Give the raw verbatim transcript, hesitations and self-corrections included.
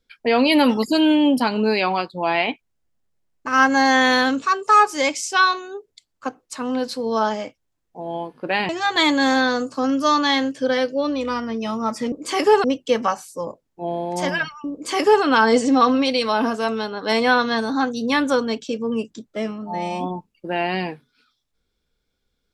영희는 무슨 장르 영화 좋아해? 나는 판타지 액션 같- 장르 좋아해. 어, 그래. 최근에는 던전 앤 드래곤이라는 영화 재, 최근에 재밌게 봤어. 최근, 어, 최근은 아니지만 엄밀히 말하자면은, 왜냐하면 한 이 년 전에 개봉했기 때문에. 어, 그래.